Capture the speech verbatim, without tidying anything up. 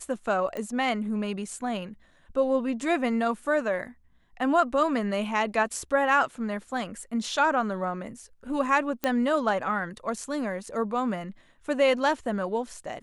the foe as men who may be slain, but will be driven no further. And what bowmen they had got spread out from their flanks, and shot on the Romans, who had with them no light armed, or slingers, or bowmen, for they had left them at Wulfstead.